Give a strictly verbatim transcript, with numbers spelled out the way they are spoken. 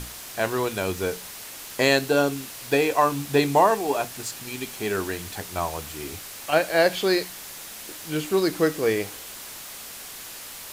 Everyone knows it. And um, they are they marvel at this communicator ring technology. I actually, just really quickly,